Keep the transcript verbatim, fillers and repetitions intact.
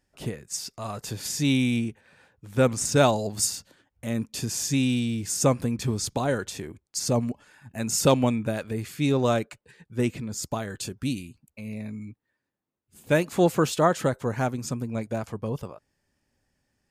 kids uh, to see themselves and to see something to aspire to, some and someone that they feel like they can aspire to be. And thankful for Star Trek for having something like that for both of us.